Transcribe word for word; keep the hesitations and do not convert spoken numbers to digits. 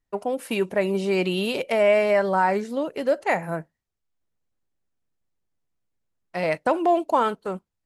Eu confio pra ingerir é Laszlo e Doterra. É tão bom quanto.